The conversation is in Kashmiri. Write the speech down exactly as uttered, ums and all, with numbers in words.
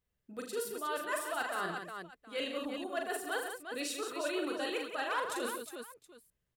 بہٕ چھُس مارنس واتان ییٚلہ بہٕ حکومتس منٛز رشوٕ خوری متعلق پران چھُس۔